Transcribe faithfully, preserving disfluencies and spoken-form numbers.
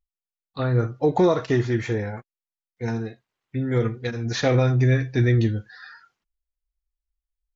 Aynen. O kadar keyifli bir şey ya. Yani bilmiyorum. Yani dışarıdan yine dediğim gibi.